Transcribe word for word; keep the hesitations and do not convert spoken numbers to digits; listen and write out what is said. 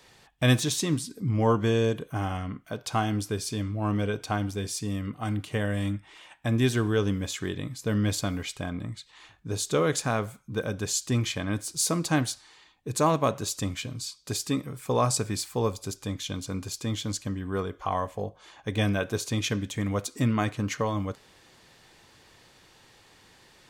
And it just seems morbid. Um, at times they seem morbid. At times they seem uncaring. And these are really misreadings. They're misunderstandings. The Stoics have the, a distinction. And it's sometimes, it's all about distinctions. Distinct philosophy is full of distinctions, and distinctions can be really powerful. Again, that distinction between what's in my control and what